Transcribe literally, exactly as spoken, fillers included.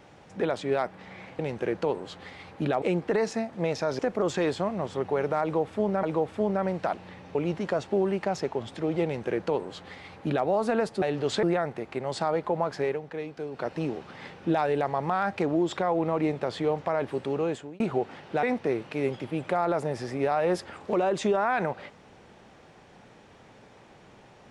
de la ciudad, entre todos. Y la, en trece mesas, este proceso nos recuerda algo, funda, algo fundamental. Políticas públicas se construyen entre todos. Y la voz del, estu del estudiante que no sabe cómo acceder a un crédito educativo, la de la mamá que busca una orientación para el futuro de su hijo, la gente que identifica las necesidades o la del ciudadano.